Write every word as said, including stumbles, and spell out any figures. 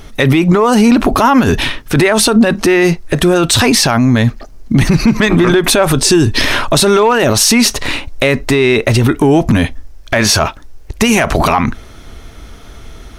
at vi ikke nåede hele programmet. For det er jo sådan, at, øh, at du havde jo tre sange med, men, men vi løb tør for tid. Og så lovede jeg dig sidst, at, øh, at jeg vil åbne altså det her program